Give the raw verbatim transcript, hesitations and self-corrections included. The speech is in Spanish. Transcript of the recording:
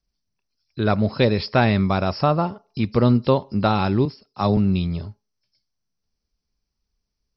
La mujer está embarazada y pronto da a luz a un niño.